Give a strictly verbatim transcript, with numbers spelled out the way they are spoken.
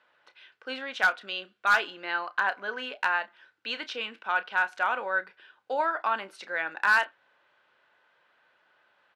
please reach out to me by email at lily at be the change podcast dot org or on Instagram at